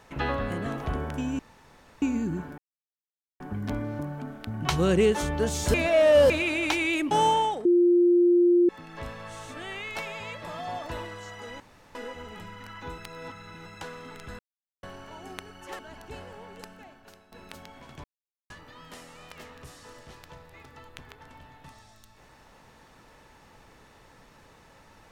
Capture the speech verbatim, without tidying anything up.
and I feel you, but it's the same old, same old story. Only time I hear your face.